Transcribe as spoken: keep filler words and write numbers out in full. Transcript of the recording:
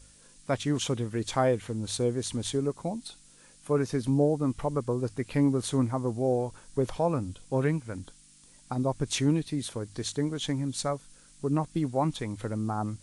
that you should have retired from the service, Monsieur le Comte, for it is more than probable that the king will soon have a war with Holland or England, and opportunities for distinguishing himself would not be wanting for a man